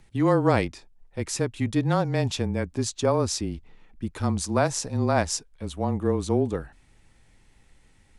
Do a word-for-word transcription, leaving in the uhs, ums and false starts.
You are right, except you did not mention that this jealousy becomes less and less as one grows older.